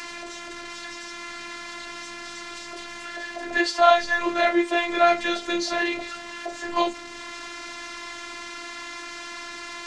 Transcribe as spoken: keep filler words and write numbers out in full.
This ties in with everything that I've just been saying. Hope